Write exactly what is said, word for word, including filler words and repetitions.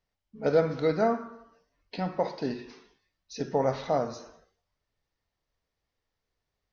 Madame Gaudin Qu'importer, c'est pour la phrase.